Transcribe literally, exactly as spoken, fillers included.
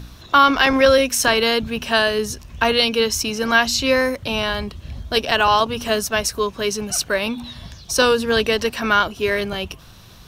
Um, I'm really excited because I didn't get a season last year and like at all because my school plays in the spring. So it was really good to come out here and like